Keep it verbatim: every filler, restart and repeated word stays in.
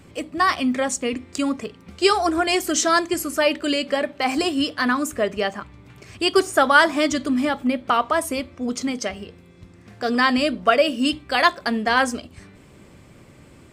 इतना इंटरेस्टेड क्यों थे? क्यों उन्होंने सुशांत के सुसाइड को लेकर पहले ही अनाउंस कर दिया था? ये कुछ सवाल हैं जो तुम्हें अपने पापा से पूछने चाहिए। कंगना ने बड़े ही कड़क अंदाज में